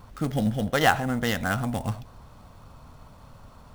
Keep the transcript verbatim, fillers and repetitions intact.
คือผมผมก็อยากให้มันเป็นอย่างนั้นครับหมอ